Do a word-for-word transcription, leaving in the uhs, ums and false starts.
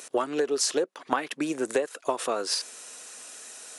One little slip might be the death of us.